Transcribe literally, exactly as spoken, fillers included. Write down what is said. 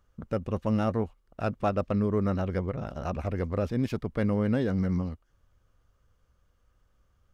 terpengaruh pada penurunan harga beras. Harga beras ini suatu fenomena yang memang